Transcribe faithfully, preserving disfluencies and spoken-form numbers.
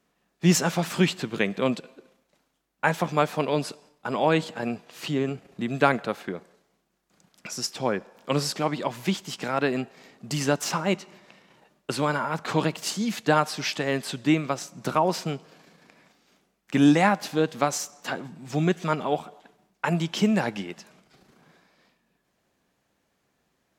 wie es einfach Früchte bringt. Und einfach mal von uns an euch einen vielen lieben Dank dafür. Das ist toll. Und es ist, glaube ich, auch wichtig, gerade in dieser Zeit, so eine Art Korrektiv darzustellen zu dem, was draußen gelehrt wird, was, womit man auch an die Kinder geht.